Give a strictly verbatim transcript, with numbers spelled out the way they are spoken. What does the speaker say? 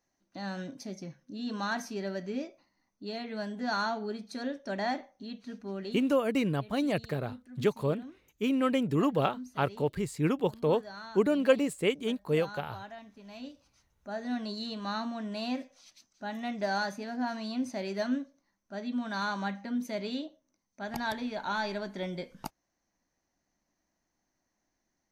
சரி ஈ மார்ச் இருபது ஏழு வந்து ஆ உரிச்சொல் தொடர் ஈற்று போলি. ᱤᱧ ᱫᱚ ᱟᱹᱰᱤ ᱱᱟᱯᱟᱭᱤᱧ ᱟᱴᱠᱟᱨᱟ ᱡᱚᱠᱷᱚᱱ ᱤᱧ ᱱᱚᱰᱮᱧ ᱫᱩᱲᱩᱵᱟ ᱟᱨ ᱠᱚᱯᱷᱤ ᱥᱤᱲᱩᱵ ᱚᱠᱛᱚ ᱩᱰᱟᱹᱱ ᱜᱟᱹᱰᱤ ᱥᱮᱡ ᱤᱧ ᱠᱚᱭᱚᱜ ᱠᱟᱜᱼᱟ. பாடான்திணை பதினொன்று ஈ மாமுன் நேர் பன்னெண்டு ஆ சிவகாமியின் சரிதம் பதிமூணு ஆ மட்டும் சரி பதினாலு ஆ இருபத்தி ரெண்டு.